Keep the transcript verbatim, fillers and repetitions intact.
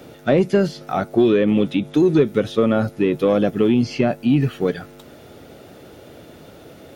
A estas acuden multitud de personas de toda la provincia y de fuera.